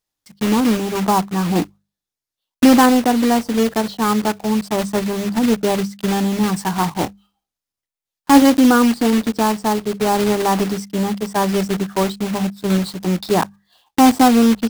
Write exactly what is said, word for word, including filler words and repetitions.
सकीना मीनू का अपना हूँ। मैदान करबला से लेकर शाम तक कौन सा ऐसा जुर्म था जो प्यारी सकीना ने ना सहा हो। हजरत इमाम हुसैन की चार साल की प्यारी औलाद सकीना के साथ यजीदी फौज ने बहुत जुल्म सितम किया। ऐसा जुल्म कि